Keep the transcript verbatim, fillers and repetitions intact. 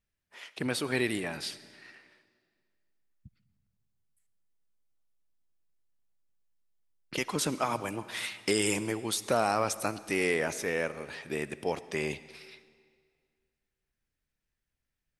¿Qué me sugerirías? ¿Qué cosa? Ah, bueno, eh, me gusta bastante hacer de deporte.